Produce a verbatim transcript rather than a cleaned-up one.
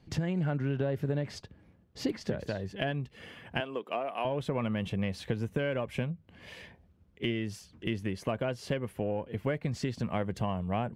eighteen hundred a day for the next six days. Six days. And and look, I, I also want to mention this, because the third option is is this. Like I said before, if we're consistent over time, right?